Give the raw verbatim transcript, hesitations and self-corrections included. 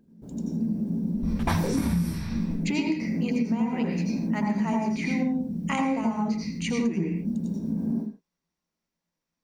Drake is married and has two adult children.